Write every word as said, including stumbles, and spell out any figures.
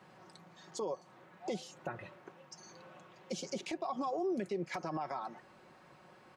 So, ich danke. Ich, ich kippe auch mal um mit dem Katamaran.